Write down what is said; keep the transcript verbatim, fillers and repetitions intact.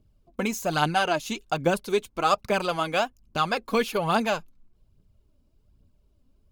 ਆਪਣੀ ਸਾਲਾਨਾ ਰਾਸ਼ੀ ਅਗਸਤ ਵਿੱਚ ਪ੍ਰਾਪਤ ਕਰ ਲਵਾਂਗਾ ਤਾਂ ਮੈਂ ਖੁਸ਼ ਹੋਵਾਂਗਾ।